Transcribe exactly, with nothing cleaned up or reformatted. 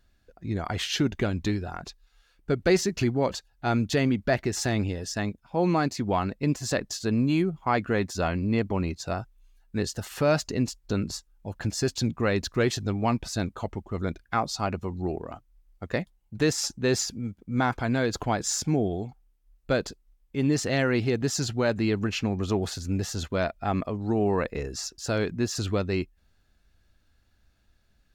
you know, I should go and do that. But basically what um, Jamie Beck is saying here is saying hole ninety-one intersects a new high-grade zone near Bonita, and it's the first instance of consistent grades greater than one percent copper equivalent outside of Aurora. Okay? This this map, I know it's quite small, but in this area here, this is where the original resource is, and this is where um, Aurora is. So this is where the